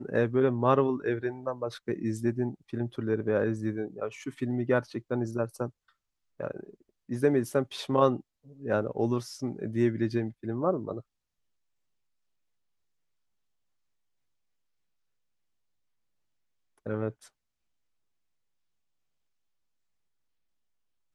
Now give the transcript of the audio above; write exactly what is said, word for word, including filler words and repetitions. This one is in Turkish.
e, böyle Marvel evreninden başka izlediğin film türleri veya izlediğin ya şu filmi gerçekten izlersen yani izlemediysen pişman yani olursun diyebileceğim bir film var mı bana? Evet.